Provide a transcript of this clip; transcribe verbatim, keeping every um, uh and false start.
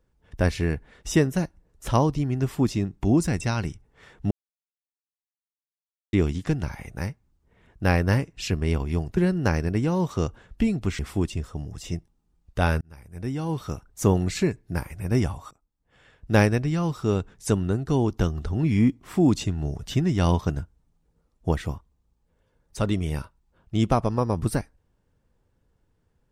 但是现在曹迪民的父亲不在家里，只有一个奶奶，奶奶是没有用的。虽然奶奶的吆喝并不是父亲和母亲，但奶奶的吆喝总是奶奶的吆喝。奶奶的吆喝怎么能够等同于父亲母亲的吆喝呢？我说，曹迪民啊，你爸爸妈妈不在，